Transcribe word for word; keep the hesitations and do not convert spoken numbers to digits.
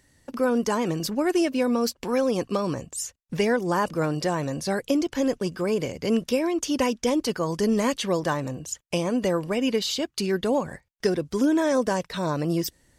Lab-grown diamonds worthy of your most brilliant moments. Their lab-grown diamonds are independently graded and guaranteed identical to natural diamonds, and they're ready to ship to your door. Go to Blue Nile dot com and use